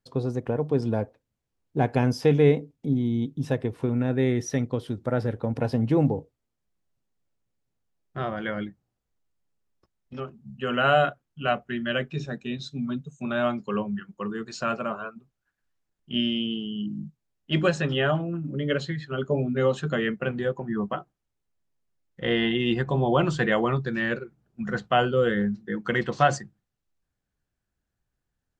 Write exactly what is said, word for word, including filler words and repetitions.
cosas de Claro, pues la, la cancelé y, y saqué fue una de Cencosud para hacer compras en Jumbo. Ah, vale, vale. No, yo la, la primera que saqué en su momento fue una de Bancolombia. Me acuerdo yo que estaba trabajando y, y pues tenía un, un ingreso adicional con un negocio que había emprendido con mi papá. Eh, y dije como, bueno, sería bueno tener un respaldo de, de un crédito fácil.